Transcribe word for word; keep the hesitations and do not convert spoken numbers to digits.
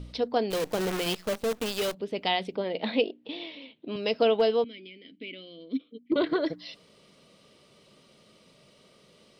hecho, cuando, cuando me dijo Sofi, yo puse cara así como de, ay, mejor vuelvo mañana, pero